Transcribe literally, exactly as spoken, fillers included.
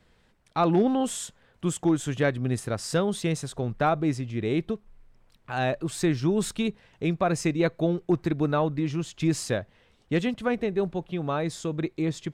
Alunos dos cursos de Administração, Ciências Contábeis e Direito, uh, o Sejusc, em parceria com o Tribunal de Justiça. E a gente vai entender um pouquinho mais sobre este